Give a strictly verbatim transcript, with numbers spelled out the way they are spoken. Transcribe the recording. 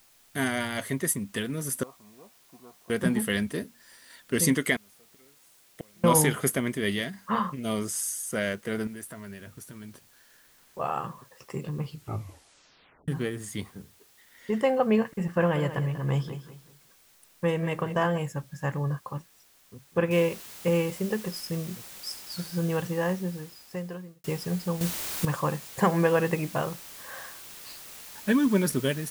a agentes internos de Estados Unidos, que los tratan Ujú, diferente, pero sí. siento que a nosotros, por no ser No. justamente de allá, ¡Ah! nos ah, tratan de esta manera, justamente. Wow, el estilo mexicano. Entonces, sí. Yo tengo amigos que se fueron allá también a México. Me, me contaban eso, pues algunas cosas. Porque eh, siento que sus, in- sus universidades y sus centros de investigación son mejores, son mejores equipados. Hay muy buenos lugares.